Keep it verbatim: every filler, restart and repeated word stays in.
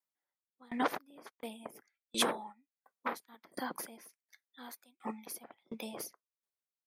One of these plays, "Joan", was not a success, lasting only several days.